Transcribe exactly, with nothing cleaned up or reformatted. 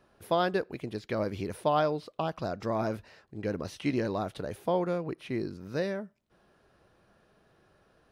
find it, we can just go over here to Files, iCloud Drive. We can go to my Studio Live Today folder, which is there.